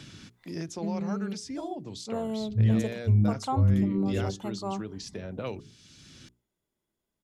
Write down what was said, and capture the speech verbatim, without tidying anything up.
it's a lot harder to see all of those stars. Więc and that's why the asterisms really stand out.